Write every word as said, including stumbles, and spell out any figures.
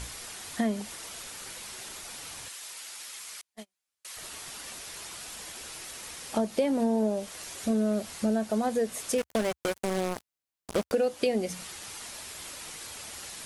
はい。はい。あ、でも、その、まあ、なんかまず土こねて、その、お黒っていうんです